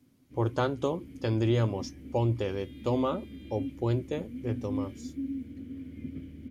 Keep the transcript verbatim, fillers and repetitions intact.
Por tanto, tendríamos ponte de Toma o puente de Tomás.